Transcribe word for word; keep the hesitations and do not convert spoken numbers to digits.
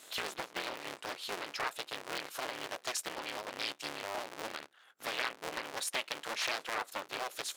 accused of belonging to a human trafficking ring following the testimony of an eighteen-year-old woman. The young woman was taken to a shelter after the office